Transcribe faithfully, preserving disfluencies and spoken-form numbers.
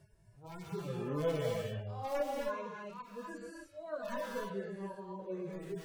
Oh my God. This is four hours.